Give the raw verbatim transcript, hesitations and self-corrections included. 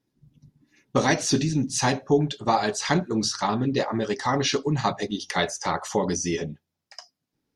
Bereits zu diesem Zeitpunkt war als Handlungsrahmen der amerikanische Unabhängigkeitstag vorgesehen.